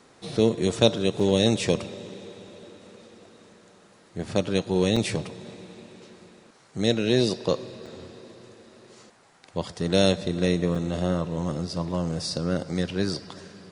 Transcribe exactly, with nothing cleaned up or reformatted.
يفرق وينشر يفرق وينشر من رزق واختلاف الليل والنهار وما أنزل الله من السماء من رزق